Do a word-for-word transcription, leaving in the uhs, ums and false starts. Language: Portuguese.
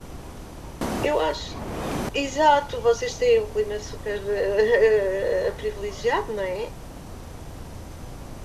Eu acho, exato, vocês têm um clima super uh, uh, privilegiado, não é?